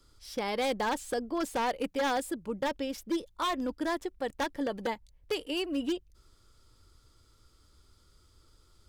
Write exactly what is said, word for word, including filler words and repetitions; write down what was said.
शैह्‌रै दा सग्गोसार इतिहास बुडापेस्ट दी हर नुक्करा च परतक्ख लभदा ऐ, ते एह् मिगी